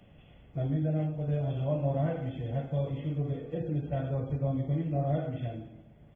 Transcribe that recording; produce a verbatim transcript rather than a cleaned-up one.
من میدونم خود آجاها ناراحت میشه، حتی ایشون رو به اسم سردار صدا میکنیم ناراحت میشن.